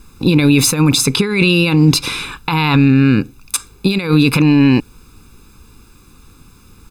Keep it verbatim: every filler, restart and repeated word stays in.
you know, you've so much security and, um, you know, you can